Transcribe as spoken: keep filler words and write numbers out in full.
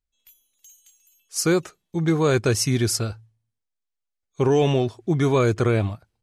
Сет убивает Осириса. Ромул убивает Рема.